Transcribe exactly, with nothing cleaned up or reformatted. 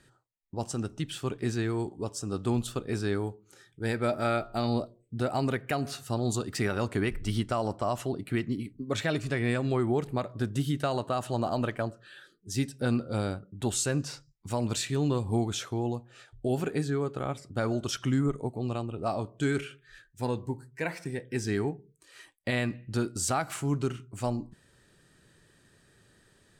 Wat zijn de tips voor S E O? Wat zijn de don'ts voor S E O? We hebben uh, aan de andere kant van onze, ik zeg dat elke week, digitale tafel. Ik weet niet, waarschijnlijk vind ik dat een heel mooi woord, maar de digitale tafel aan de andere kant zit een uh, docent van verschillende hogescholen over S E O uiteraard. Bij Wolters Kluwer ook onder andere, de auteur van het boek Krachtige S E O. En de zaakvoerder van